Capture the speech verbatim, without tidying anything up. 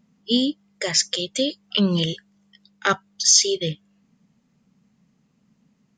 y casquete en el ábside.